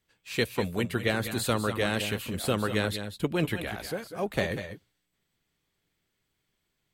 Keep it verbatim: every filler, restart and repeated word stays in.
Shift from winter gas to summer gas, shift from summer gas to winter gas. Okay.